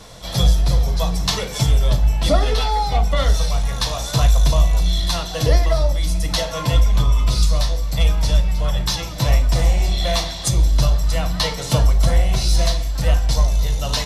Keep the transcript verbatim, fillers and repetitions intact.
Turn it on! First, so I can bust like a bubble. Confident but reach together, now you know we in trouble. Ain't nothing but a G bang, bang, bang. Too low down niggas, so it crazy. Death row is the